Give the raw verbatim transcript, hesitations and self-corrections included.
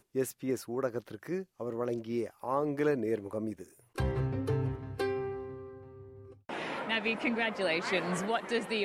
S B S ஊடகத்திற்கு அவர் வழங்கிய ஆங்கில நேர்முகம் இது. Navi, congratulations. What does the